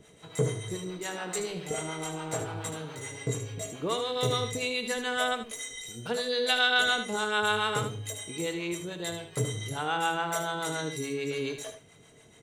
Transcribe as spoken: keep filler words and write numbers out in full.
Kunjana Bihari Gopijana Vallabha Girivara Dhari